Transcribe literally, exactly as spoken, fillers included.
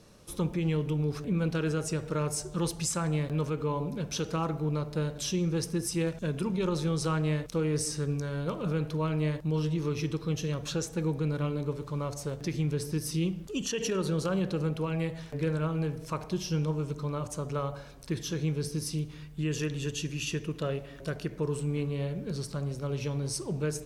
Wstąpienie od umów, inwentaryzacja prac, rozpisanie nowego przetargu na te trzy inwestycje. Drugie rozwiązanie to jest no, ewentualnie możliwość dokończenia przez tego generalnego wykonawcę tych inwestycji. I trzecie rozwiązanie to ewentualnie generalny, faktyczny nowy wykonawca dla tych trzech inwestycji, jeżeli rzeczywiście tutaj takie porozumienie zostanie znalezione z obecnym